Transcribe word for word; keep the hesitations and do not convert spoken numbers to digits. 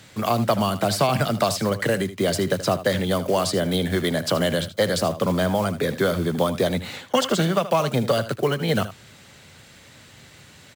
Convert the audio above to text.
antamaan tai saan antaa sinulle kredittiä siitä, että sä oot tehnyt jonkun asian niin hyvin, että se on edes, edesauttanut meidän molempien työhyvinvointia, niin olisiko se hyvä palkinto, että kuule Niina,